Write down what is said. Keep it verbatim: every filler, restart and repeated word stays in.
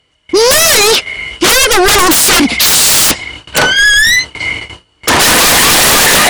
Me? You're the one who said shh!